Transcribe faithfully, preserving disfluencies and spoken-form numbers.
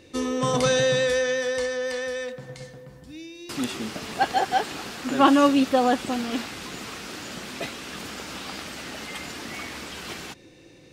Dva nový telefony.